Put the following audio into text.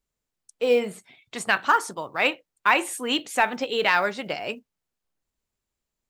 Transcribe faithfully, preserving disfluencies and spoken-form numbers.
is just not possible, right? I sleep seven to eight hours a day.